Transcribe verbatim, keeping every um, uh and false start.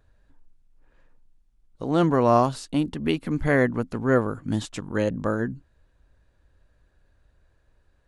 The Limberlost ain't to be compared with the river, Mister Redbird.